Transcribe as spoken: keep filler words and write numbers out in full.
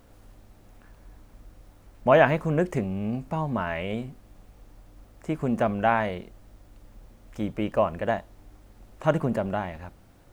หมออยากให้คุณนึกถึงเป้าหมายที่คุณจำได้กี่ปีก่อนก็ได้เท่าที่คุณจำได้ครับ